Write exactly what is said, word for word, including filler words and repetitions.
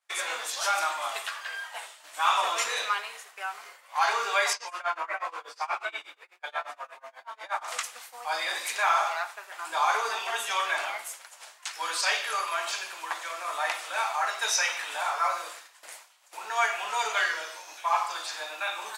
நம்ம நாம வந்து அறுபது வயசு கொண்டாடோட ஒரு சாந்தி கல்யாணம் பண்ணுவாங்க இல்லையா? அது எதுக்குன்னா அந்த அறுபது முடிஞ்சோடனே ஒரு சைக்கிள் ஒரு மனுஷனுக்கு முடிஞ்சோடனே லைஃப்ல அடுத்த சைக்கிள்ல, அதாவது முன்னோர் முன்னோர்கள் பார்த்து வச்சது என்னன்னா நூற்றி